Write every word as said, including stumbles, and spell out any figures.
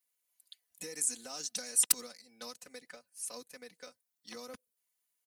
There is a large diaspora in North America, South America, Europe.